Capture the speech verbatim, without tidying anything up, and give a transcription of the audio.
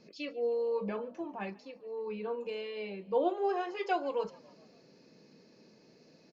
밝히고 명품 밝히고 이런 게 너무 현실적으로